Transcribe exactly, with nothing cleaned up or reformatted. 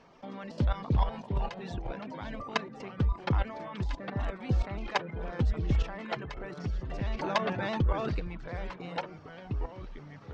Money found my own focus, but I'm grinding for the ticket. I know I'm a sinner, every cent got a bag, so I'm just trying in the present. Ten low bank rolls, get me back in.